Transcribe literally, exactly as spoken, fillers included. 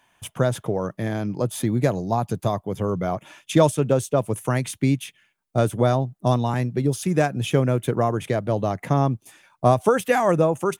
Press Corps. And let's see, we got a lot to talk with her about. She also does stuff with Frank Speech as well online, but you'll see that in the show notes at roberts gap bell dot com. Uh, first hour, though, first